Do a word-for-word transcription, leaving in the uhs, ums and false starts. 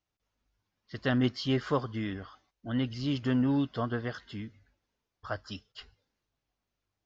C'est un métier fort dur, on exige de nous tant de vertus… pratiques.